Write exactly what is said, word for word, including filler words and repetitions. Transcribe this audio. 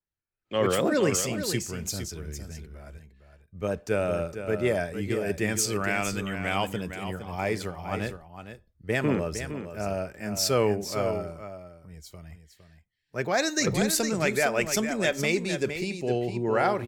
Oh, which really, really, oh, seems, really super seems super insensitive if you think about it. But uh, but, uh, but yeah, but you yeah, go, it dances you go, it around, dances and then your mouth and, and, and your eyes are on it. On it. Bama hmm. loves Bama it, loves uh, and so, and so uh, I mean, it's funny. It's funny. Like, why didn't they like, do something, do like, something like that? Like something that, that maybe the people who are out